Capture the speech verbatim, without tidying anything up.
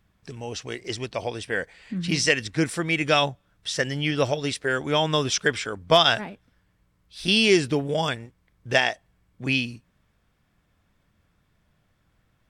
the most with is with the Holy Spirit. Mm-hmm. Jesus said, it's good for me to go, sending you the Holy Spirit. We all know the scripture, but right. he is the one that we